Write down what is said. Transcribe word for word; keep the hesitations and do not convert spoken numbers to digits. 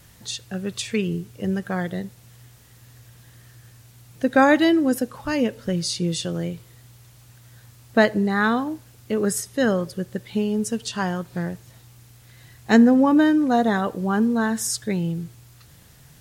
of a tree in the garden. The garden was a quiet place usually, but now it was filled with the pains of childbirth, and the woman let out one last scream.